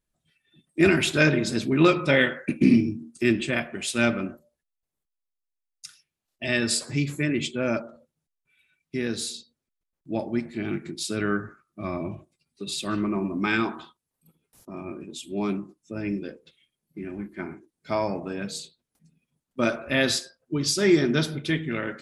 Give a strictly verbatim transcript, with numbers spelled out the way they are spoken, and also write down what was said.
In our studies, as we look there in chapter seven, as he finished up his, what we kind of consider uh, the Sermon on the Mount, uh, is one thing that, you know, we kind of call this. But as we see in this particular